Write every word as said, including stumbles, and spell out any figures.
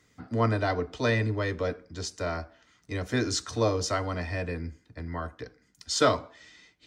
one that I would play anyway, but just, uh, you know, if it was close, I went ahead and, and marked it. So